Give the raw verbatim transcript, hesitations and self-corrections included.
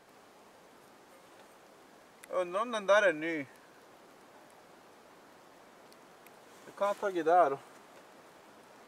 Oh, non andare nu. Du kan ta gitar.